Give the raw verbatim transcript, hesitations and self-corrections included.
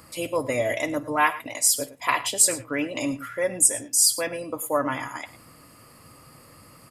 table there in the blackness with patches of green and crimson swimming before my eye.